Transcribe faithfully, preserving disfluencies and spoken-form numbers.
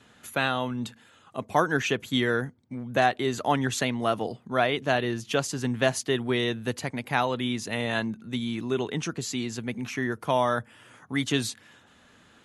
found a partnership here that is on your same level, right? That is just as invested with the technicalities and the little intricacies of making sure your car reaches